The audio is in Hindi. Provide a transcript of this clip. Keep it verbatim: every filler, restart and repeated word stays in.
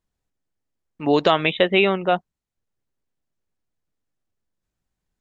वो तो हमेशा से ही है उनका।